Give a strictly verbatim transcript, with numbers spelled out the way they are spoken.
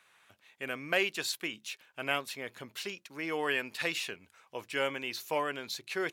in a major speech announcing a complete reorientation of Germany's foreign and security